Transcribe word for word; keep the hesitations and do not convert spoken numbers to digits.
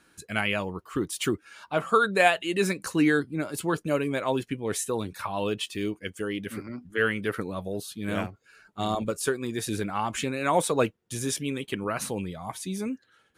N I L recruits. True. I've heard that. It isn't clear. You know, it's worth noting that all these people are still in college too, at very different, mm-hmm. varying different levels, you know, yeah. um, but certainly this is an option. And also, like, does this mean they can wrestle in the off season?